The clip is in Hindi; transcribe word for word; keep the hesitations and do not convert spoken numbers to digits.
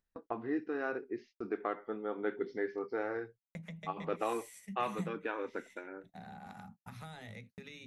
अभी तो यार इस डिपार्टमेंट में हमने कुछ नहीं सोचा है। आप बताओ। आप बताओ क्या हो सकता है। आ, हाँ एक्चुअली